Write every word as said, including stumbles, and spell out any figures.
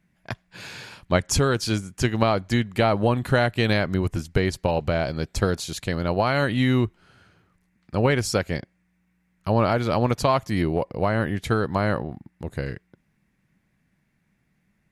My turrets just took him out. Dude got one crack in at me with his baseball bat, and the turrets just came in. Now, why aren't you... Now, wait a second. I want. I just. I want to talk to you. Why aren't your turret? My. Okay.